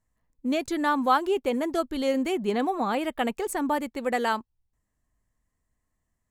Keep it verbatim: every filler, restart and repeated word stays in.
நேற்று நாம் வாங்கிய தென்னந்தோப்பிலிருந்தே தினமும் ஆயிரக்கணக்கில் சம்பாதித்து விடலாம்.